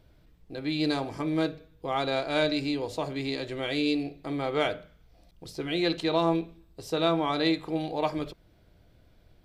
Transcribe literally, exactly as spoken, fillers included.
نبينا محمد وعلى آله وصحبه أجمعين، أما بعد. مستمعي الكرام، السلام عليكم ورحمة الله.